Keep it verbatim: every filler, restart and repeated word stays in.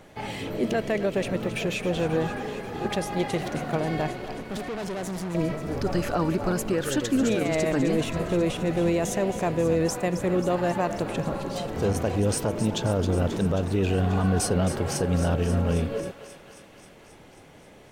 I dlatego żeśmy tu przyszły, żeby uczestniczyć w tych kolędach. Śpiewać razem z nimi. Tutaj w auli po raz pierwszy, czy już byliście Panie? Byłyśmy, byłyśmy, były jasełka, były występy ludowe, warto przychodzić. To jest taki ostatni czas, a tym bardziej, że mamy senatów, seminarium, no i